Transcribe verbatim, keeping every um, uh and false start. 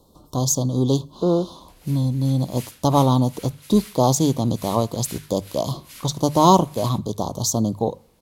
tai sen yli. Mm. Niin, niin että tavallaan, että, että tykkää siitä, mitä oikeasti tekee. Koska tätä arkeahan pitää tässä niin kuin